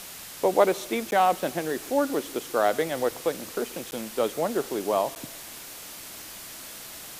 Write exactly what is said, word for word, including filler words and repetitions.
But what Steve Jobs and Henry Ford was describing, and what Clayton Christensen does wonderfully well,